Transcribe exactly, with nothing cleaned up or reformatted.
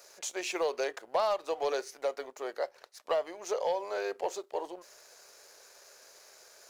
Środek, bardzo bolesny dla tego człowieka, sprawił, że on poszedł po rozum.